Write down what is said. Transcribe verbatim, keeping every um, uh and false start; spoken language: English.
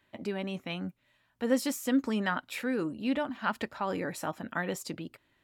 do anything. But that's just simply not true. You don't have to call yourself an artist to be